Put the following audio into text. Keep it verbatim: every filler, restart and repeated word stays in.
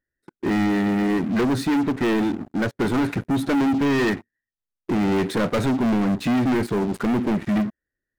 Eh, luego siento que las personas que justamente eh, se la pasan como en chismes o buscando conflictos